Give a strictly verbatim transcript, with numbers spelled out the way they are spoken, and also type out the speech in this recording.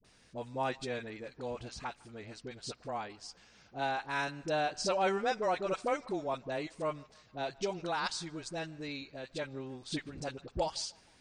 on my journey that God has had for me has been a surprise. Uh, and uh, so I remember I got a phone call one day from uh, John Glass, who was then the uh, General Superintendent, the boss